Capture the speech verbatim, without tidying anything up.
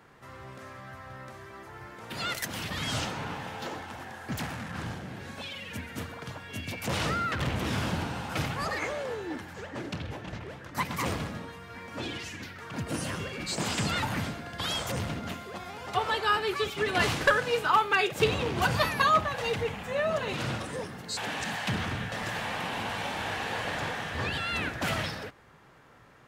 Oh my god, I just realized Kirby's on my team! What the hell am I doing?